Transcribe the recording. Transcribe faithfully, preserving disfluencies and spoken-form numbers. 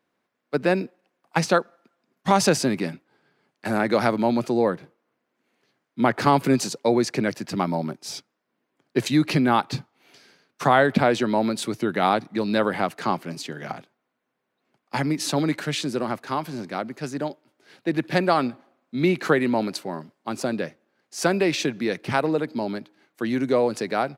But then I start processing again. And I go have a moment with the Lord. My confidence is always connected to my moments. If you cannot prioritize your moments with your God, you'll never have confidence in your God. I meet so many Christians that don't have confidence in God because they don't, they depend on me creating moments for them on Sunday. Sunday should be a catalytic moment for you to go and say, God,